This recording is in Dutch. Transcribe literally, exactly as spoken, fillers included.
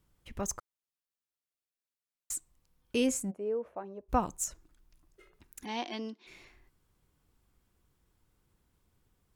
Je pad is deel van je pad. Hè? En